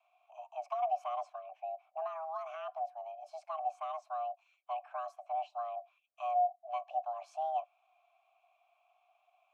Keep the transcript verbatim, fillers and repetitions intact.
it's got to be satisfying for you. No matter what happens with it, it's just got to be satisfying that it crossed the finish line and that people are seeing it.